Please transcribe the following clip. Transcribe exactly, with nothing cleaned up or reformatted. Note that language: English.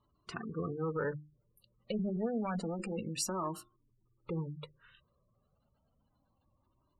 time going over. If you really want to look at it yourself, don't.